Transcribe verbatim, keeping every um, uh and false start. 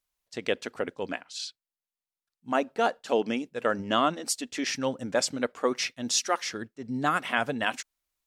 to get to critical mass. My gut told me that our non-institutional investment approach and structure did not have a natural